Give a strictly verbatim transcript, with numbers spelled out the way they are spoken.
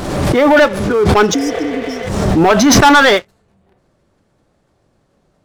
ये गोटे पंचायत मझी स्थान